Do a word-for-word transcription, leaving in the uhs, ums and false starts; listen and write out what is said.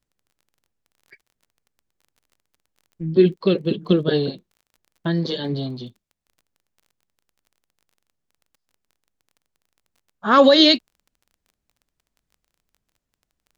बिल्कुल बिल्कुल भाई। हाँ जी हाँ जी हाँ जी। हाँ वही एक।